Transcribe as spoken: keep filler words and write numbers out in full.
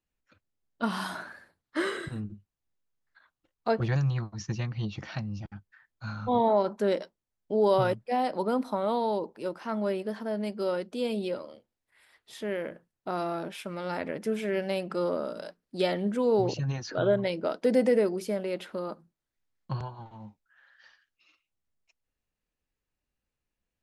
啊。嗯，哦我觉得你有时间可以去看一下。啊、哦，对，我应嗯该我跟朋友有看过一个他的那个电影，是呃什么来着？就是那个岩柱无限列车吗？河的那个，对对对对，无限列车。哦，